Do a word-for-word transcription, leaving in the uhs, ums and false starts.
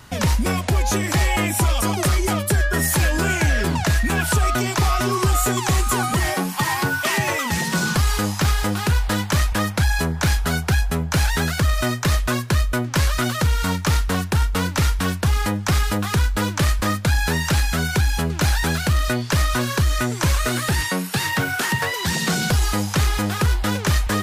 Now put your hands up, way up to the ceiling. Now shake it while you listening to Rip R N.